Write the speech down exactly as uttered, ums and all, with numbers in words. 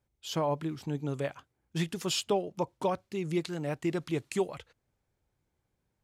så er oplevelsen ikke noget værd. Hvis ikke du forstår, hvor godt det i virkeligheden er, det der bliver gjort,